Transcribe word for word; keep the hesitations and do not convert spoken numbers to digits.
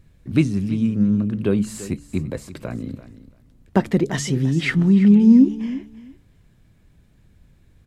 Vyzvím, kdo jsi i bez ptaní. Pak tedy asi víš, můj milý,